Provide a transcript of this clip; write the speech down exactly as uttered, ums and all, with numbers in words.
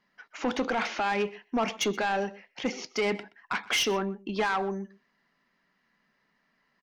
Ffotograffau, Mhortiwgal, rhithdyb, acsiwn, iawn.